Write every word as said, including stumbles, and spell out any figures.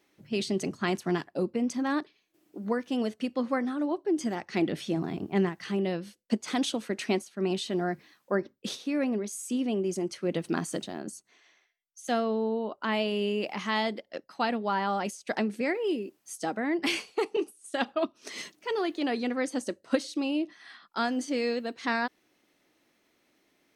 patients and clients were not open to that, working with people who are not open to that kind of healing and that kind of potential for transformation or or hearing and receiving these intuitive messages. So I had quite a while. I str- I'm very stubborn. So kind of like, you know, universe has to push me onto the path.